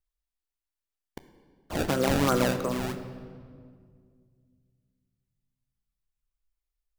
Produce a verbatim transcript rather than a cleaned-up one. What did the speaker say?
Assalamualaikum.